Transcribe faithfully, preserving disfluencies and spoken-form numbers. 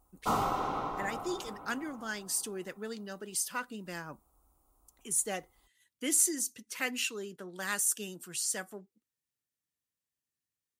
And I think an underlying story that really nobody's talking about is that this is potentially the last game for several